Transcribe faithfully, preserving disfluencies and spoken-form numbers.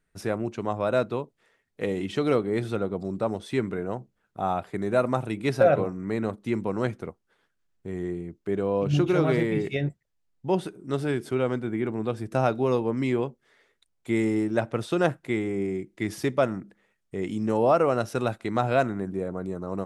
sea mucho más barato. Eh, y yo creo que eso es a lo que apuntamos siempre, ¿no? A generar más riqueza Claro, con menos tiempo nuestro. Eh, pero y yo mucho creo más que eficiente. vos, no sé, seguramente te quiero preguntar si estás de acuerdo conmigo, que las personas que, que sepan eh, innovar van a ser las que más ganen el día de mañana, ¿o no?